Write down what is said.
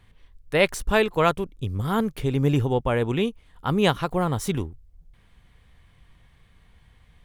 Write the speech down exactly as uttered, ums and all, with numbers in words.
Tax file কৰাটোত ইমান খেলিমেলি হ'ব পাৰে বুলি আমি আশা কৰা নাছিলোঁ!